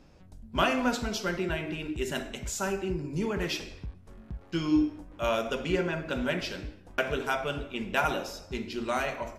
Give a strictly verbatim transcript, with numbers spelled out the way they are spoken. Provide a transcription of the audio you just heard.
My Investments twenty nineteen is an exciting new addition to uh, the B M M convention that will happen in Dallas in July of